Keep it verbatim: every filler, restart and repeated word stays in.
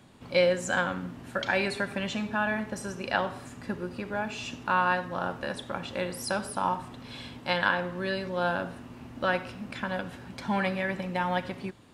is um, for I use for finishing powder. This is the e l f Kabuki brush. I love this brush. It is so soft, and I really love like kind of toning everything down. Like if you